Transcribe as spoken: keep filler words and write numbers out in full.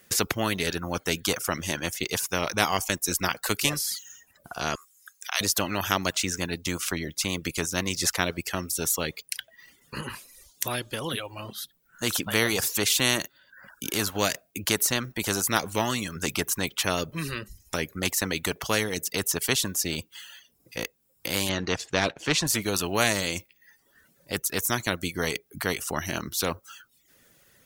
disappointed in what they get from him if if the that offense is not cooking. Yes. Um, I just don't know how much he's going to do for your team, because then he just kind of becomes this like liability almost. Like, like very efficient is what gets him, because it's not volume that gets Nick Chubb, mm-hmm. like makes him a good player. It's it's efficiency, it, and if that efficiency goes away, it's it's not going to be great great for him. So